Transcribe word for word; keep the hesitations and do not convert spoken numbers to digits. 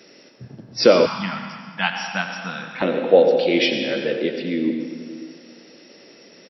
So, you know, that's, that's the kind of the qualification there, that if you,